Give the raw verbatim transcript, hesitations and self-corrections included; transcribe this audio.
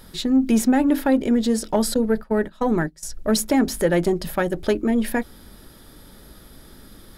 These magnified images also record hallmarks or stamps that identify the plate manufacturer.